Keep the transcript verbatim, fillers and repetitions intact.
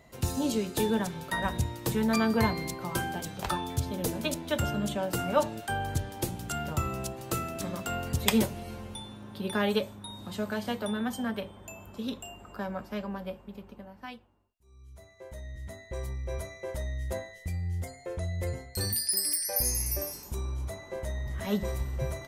にじゅういちグラム からじゅうななグラム に変わったりとかしてるので、ちょっとその詳細を、えっと、この次の切り替わりでご紹介したいと思いますので、ぜひここも最後まで見ていってください。はい、